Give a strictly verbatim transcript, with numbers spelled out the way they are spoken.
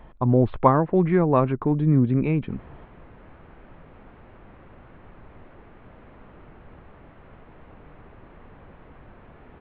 a most powerful geological denuding agent.